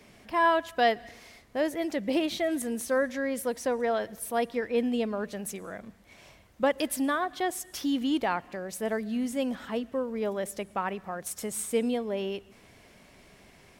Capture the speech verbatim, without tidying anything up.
couch, but those intubations and surgeries look so real, it's like you're in the emergency room. But it's not just T V doctors that are using hyper-realistic body parts to simulate